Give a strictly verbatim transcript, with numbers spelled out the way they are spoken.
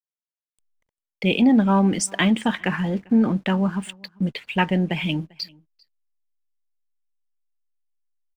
Der Innenraum ist einfach gehalten und dauerhaft mit Flaggen behängt.